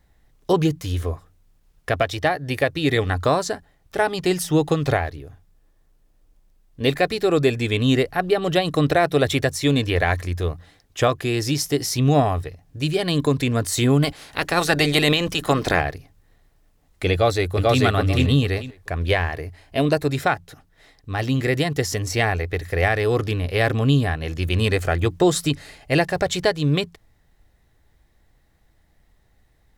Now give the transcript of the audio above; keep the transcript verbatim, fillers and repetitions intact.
Obiettivo: capacità di capire una cosa tramite il suo contrario. Nel capitolo del divenire abbiamo già incontrato la citazione di Eraclito: ciò che esiste si muove, diviene in continuazione a causa degli elementi contrari. Che le cose continuano a divenire, cambiare, è un dato di fatto, ma l'ingrediente essenziale per creare ordine e armonia nel divenire fra gli opposti è la capacità di mettere